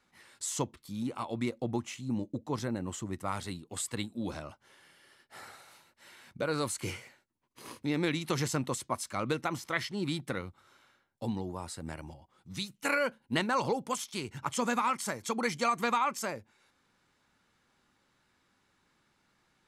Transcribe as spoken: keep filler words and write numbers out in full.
Soptí a obě obočí mu ukořené nosu vytvářejí ostrý úhel. Berezovsky, je mi líto, že jsem to spackal. Byl tam strašný vítr. Omlouvá se Mermo. Vítr? Nemel hlouposti. A co ve válce? Co budeš dělat ve válce?